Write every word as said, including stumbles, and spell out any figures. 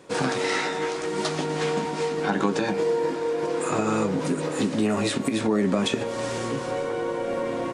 How'd it go with Dad? Uh, you know, he's, he's worried about you.